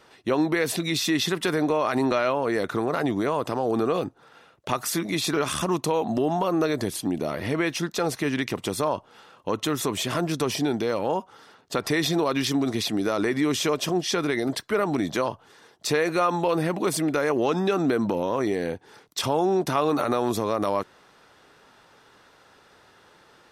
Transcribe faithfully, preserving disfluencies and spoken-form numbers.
영배 슬기 씨 실업자 된 거 아닌가요? 예, 그런 건 아니고요. 다만 오늘은 박슬기 씨를 하루 더 못 만나게 됐습니다. 해외 출장 스케줄이 겹쳐서 어쩔 수 없이 한 주 더 쉬는데요. 자, 대신 와주신 분 계십니다. 라디오쇼 청취자들에게는 특별한 분이죠. 제가 한번 해보겠습니다. 원년 멤버, 예, 정다은 아나운서가 나와